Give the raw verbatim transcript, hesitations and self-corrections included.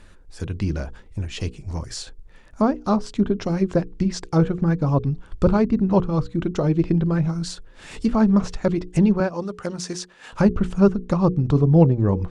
said Adela in a shaking voice. "I asked you to drive that beast out of my garden, but I did not ask you to drive it into my house. If I must have it anywhere on the premises, I prefer the garden to the morning room."